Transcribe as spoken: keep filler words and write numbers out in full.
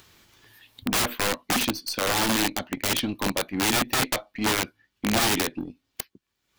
Therefore, issues surrounding application compatibility appeared immediately.